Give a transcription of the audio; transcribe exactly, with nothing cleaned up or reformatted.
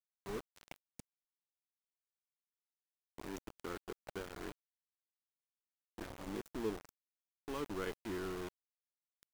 This little plug right here